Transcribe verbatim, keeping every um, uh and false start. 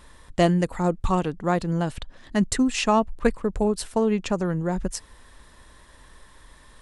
Then the crowd parted right and left, and two sharp, quick reports followed each other in rapid